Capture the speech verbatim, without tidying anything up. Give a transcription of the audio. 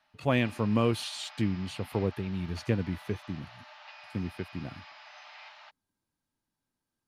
plan for most students or for what they need is going to be fifty-nine. It's going to be fifty-nine.